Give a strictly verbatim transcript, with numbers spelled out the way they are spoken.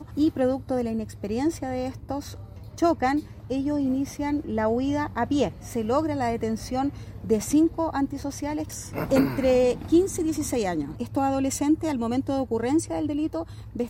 y producto de la inexperiencia de estos chocan, ellos inician la huida a pie. Se logra la detención de cinco antisociales entre quince y dieciséis años. Estos adolescentes, al momento de ocurrencia del delito,